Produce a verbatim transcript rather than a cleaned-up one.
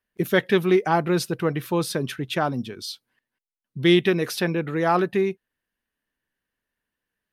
effectively address the twenty-first century challenges, be it in extended reality,